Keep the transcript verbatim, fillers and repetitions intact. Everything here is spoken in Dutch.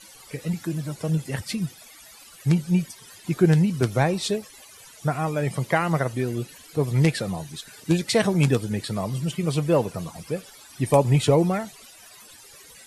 En die kunnen dat dan niet echt zien. Niet, niet, die kunnen niet bewijzen, naar aanleiding van camerabeelden, dat er niks aan de hand is. Dus ik zeg ook niet dat er niks aan de hand is. Misschien was er wel wat aan de hand. Hè? Je valt niet zomaar.